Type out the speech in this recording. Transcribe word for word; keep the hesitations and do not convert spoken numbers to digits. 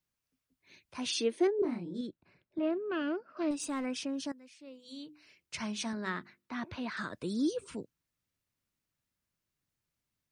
他十分满意，连忙换下了身上的睡衣，穿上了搭配好的衣服。